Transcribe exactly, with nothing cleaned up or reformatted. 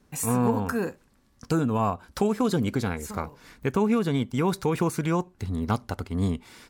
すごく、うん、というのは投票所に行くじゃないですか。で投票所に行ってよし投票するよってになった時に